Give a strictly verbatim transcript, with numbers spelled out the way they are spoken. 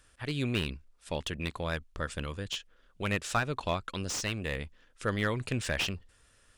"How do you mean?" faltered Nikolai Parfenovitch. "When at five o'clock on the same day, from your own confession..."